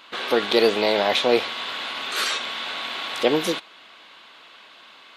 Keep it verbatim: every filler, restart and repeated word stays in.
forget his name actually. Damn it.